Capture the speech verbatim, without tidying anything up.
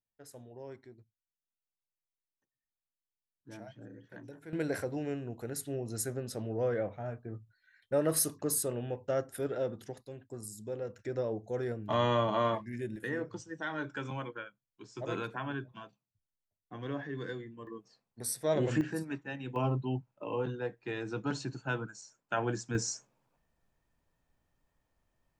ساموراي كده. مش لا مش عارف، عارف كان ده لا. الفيلم اللي خدوه منه، كان اسمه ذا سيفن ساموراي او حاجه كده. لا، نفس القصه اللي هم بتاعت فرقه بتروح تنقذ بلد كده او قريه من اه اه. الشرير اللي ايه فيها. القصة دي اتعملت كذا مرة فعلا، بس ات- عملت اتعملت مع، عملوها حلوة قوي المرة دي. بس فعلا من وفي فيلم تاني برضو اقول لك، ذا بيرسيت اوف هابينس بتاع ويل سميث.